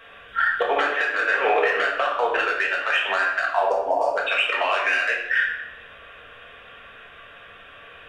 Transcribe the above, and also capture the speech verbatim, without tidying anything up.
Bu konseptlərin o Ermənistan xalq ədəbi ilə tanışdırmaya, aldatmağa və çaşdırmağa yönəlik